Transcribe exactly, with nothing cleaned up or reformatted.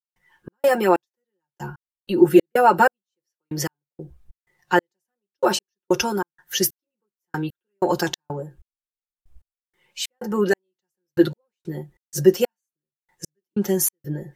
Maja miała cztery lata i uwielbiała bawić się w swoim zamku, ale czasami czuła się przytłoczona wszystkimi bodźcami, które ją otaczały. Świat był dla niej czasem zbyt głośny, zbyt jasny, zbyt intensywny.